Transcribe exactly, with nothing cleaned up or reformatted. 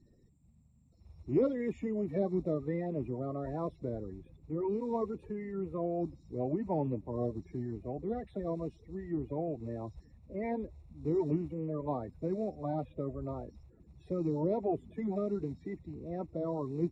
The other issue we've had with our van is around our house batteries. They're a little over two years old. Well, we've owned them for over two years old. They're actually almost three years old now, and they're losing their life. They won't last overnight. So the Rebel's two hundred fifty amp hour